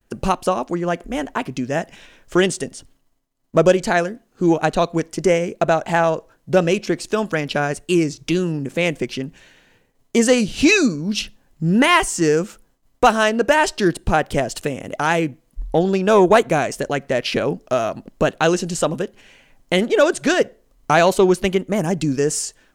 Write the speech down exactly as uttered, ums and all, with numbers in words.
that pops off where you're like, man, I could do that. For instance, my buddy Tyler, who I talked with today about how the Matrix film franchise is doomed to fan fiction, is a huge, massive Behind the Bastards podcast fan. I only know white guys that like that show, um, but I listened to some of it, and, you know, it's good. I also was thinking, man, I do this